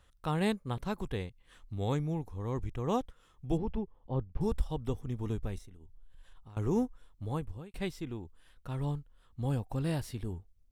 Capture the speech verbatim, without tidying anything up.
Current নাথাকোতে মই মোৰ ঘৰৰ ভিতৰত বহুতো অদ্ভুত শব্দ শুনিবলৈ পাইছিলোঁ আৰু মই ভয় খাইছিলোঁ কাৰণ মই অকলে আছিলোঁ।